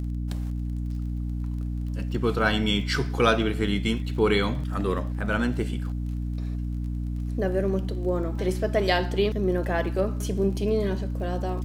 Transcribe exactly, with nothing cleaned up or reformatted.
È tipo tra i miei cioccolati preferiti, tipo Oreo. Adoro, è veramente figo. Davvero molto buono. Rispetto agli altri è meno carico. Questi puntini nella cioccolata